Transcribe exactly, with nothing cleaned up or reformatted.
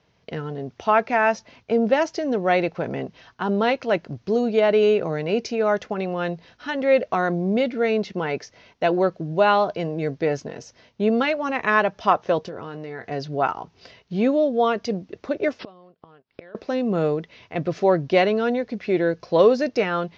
on a podcast, invest in the right equipment. A mic like Blue Yeti or an A T R twenty-one hundred are mid-range mics that work well in your business. You might want to add a pop filter on there as well. You will want to put your phone on airplane mode, and before getting on your computer, close it down